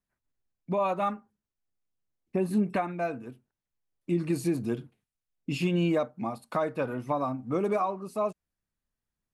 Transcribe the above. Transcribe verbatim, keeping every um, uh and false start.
Bu adam kesin tembeldir, ilgisizdir, işini iyi yapmaz, kaytarır falan. Böyle bir algısal